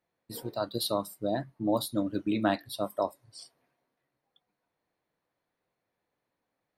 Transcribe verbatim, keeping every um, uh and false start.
As with other software, most notably Microsoft Office.